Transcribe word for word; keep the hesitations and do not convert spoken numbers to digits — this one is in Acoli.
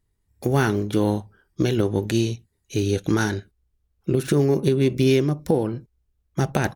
wang jo me lubogi i yek man lucungu i wi biye mapol mapat